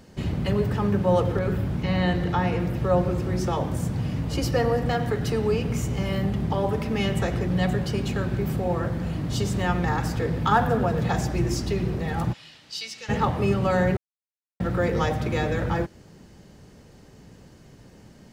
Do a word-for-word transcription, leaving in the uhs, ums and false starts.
And we've come to Bulletproof, and I am thrilled with the results. She's been with them for two weeks, and all the commands I could never teach her before, she's now mastered. I'm the one that has to be the student now. She's going to help me learn. Have a great life together. I